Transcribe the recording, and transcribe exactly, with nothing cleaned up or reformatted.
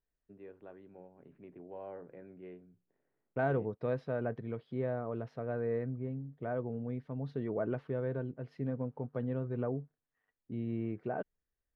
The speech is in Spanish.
Dios, la vimos, Infinity War, Endgame. Claro, Eh, pues toda esa, la trilogía o la saga de Endgame, claro, como muy famosa, yo igual la fui a ver al, al cine con compañeros de la U. Y claro,